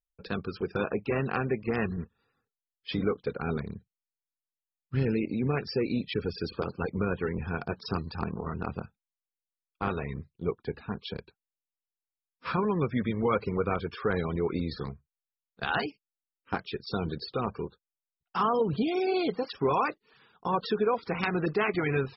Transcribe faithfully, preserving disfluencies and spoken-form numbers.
tempers with her again and again. She looked at Aline. Really, you might say each of us has felt like murdering her at some time or another. Aline looked at Hatchet. How long have you been working without a tray on your easel? Eh? Hatchet sounded startled. Oh, yeah, that's right. I took it off to hammer the dagger in of